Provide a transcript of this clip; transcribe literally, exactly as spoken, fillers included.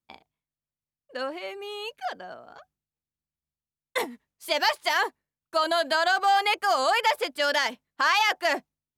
ドヘミ以下だわ。セバスチャン、この泥棒猫を追い出してちょうだい、早く。